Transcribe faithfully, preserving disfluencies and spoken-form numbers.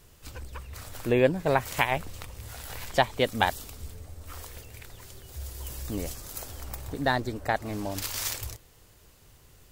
lươn cái lá khái chặt tiệt bạt nè cái đan chừng cắt ngày mòn